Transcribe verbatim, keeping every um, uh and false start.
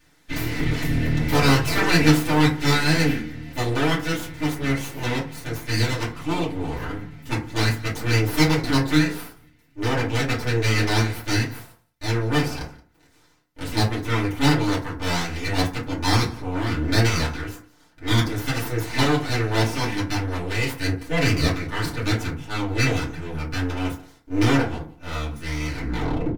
But on truly historic day, the largest prisoner swap since the end of the Cold War took place between seven countries, notably between the United States and Russia. This happened through an incredible effort by the U S Diplomatic Corps and many others. American citizens held in Russia have been released, including Evan Gershkovich and Paul Whelan, who have been the most notable of the amount.